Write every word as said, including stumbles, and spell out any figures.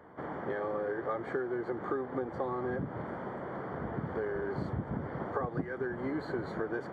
You know, I'm sure there's improvements on it. There's probably other uses for this